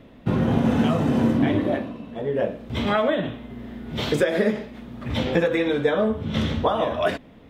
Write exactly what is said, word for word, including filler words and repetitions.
No. And you're dead. And you're dead. I win. Is that it? Is that the end of the demo? Wow. Yeah.